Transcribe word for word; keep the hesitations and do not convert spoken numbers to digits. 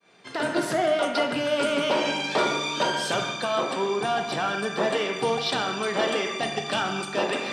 तब से जगे सबका पूरा ध्यान धरे, वो शाम ढले तक काम करे।